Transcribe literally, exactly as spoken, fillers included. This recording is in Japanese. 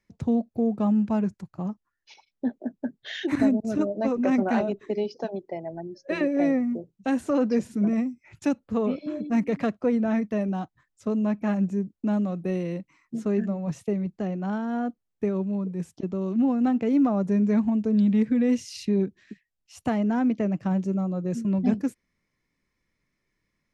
投稿頑張るとかなるほど。なんかその上げてる人みたいな真似してみたいって、うんうん、あ、そうですね。ちょっとなんかかっこいいなみたいな、そんな感じなので、そういうのもしてみたいなって思うんですけど、もうなんか今は全然本当にリフレッシュしたいなみたいな感じなので、その学生